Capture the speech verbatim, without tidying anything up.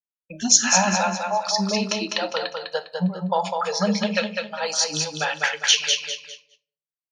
This has approximately doubled the number of presently recognized new matrix.